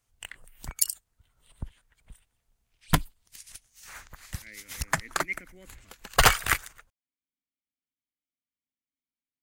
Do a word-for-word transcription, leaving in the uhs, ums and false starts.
ايوه ايوه الدنيا كانت واضحه.